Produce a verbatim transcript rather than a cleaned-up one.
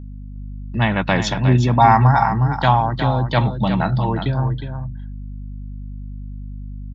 Này là tài sản riêng do ba má ảnh cho cho cho một mình ảnh thôi chứ.